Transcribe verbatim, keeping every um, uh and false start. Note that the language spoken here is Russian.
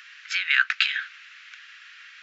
девятки.